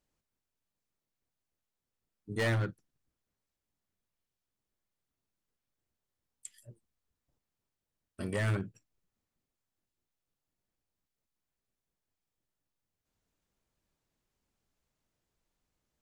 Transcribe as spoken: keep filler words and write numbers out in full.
جامد. جامد.